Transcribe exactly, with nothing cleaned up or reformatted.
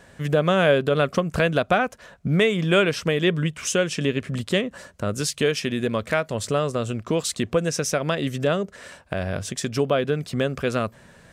Évidemment, euh, Donald Trump traîne de la patte, mais il a le chemin libre, lui, tout seul, chez les républicains, tandis que chez les démocrates, on se lance dans une course qui n'est pas nécessairement évidente. Euh, c'est que c'est Joe Biden qui mène présent.